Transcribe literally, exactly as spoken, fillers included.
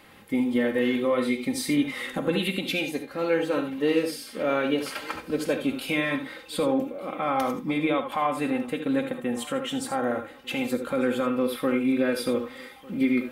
Yeah, there you go. As you can see, I believe you can change the colors on this. Uh, yes, looks like you can. So uh, maybe I'll pause it and take a look at the instructions how to change the colors on those for you guys. So give you